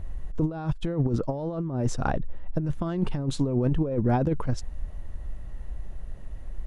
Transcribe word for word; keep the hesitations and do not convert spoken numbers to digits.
The laughter was all on my side, and the fine counsellor went away rather crestfallen.